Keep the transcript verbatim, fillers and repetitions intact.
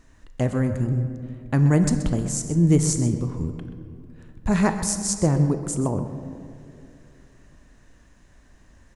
Everything, and rent a place in this neighbourhood. Perhaps Stanwix Lodge.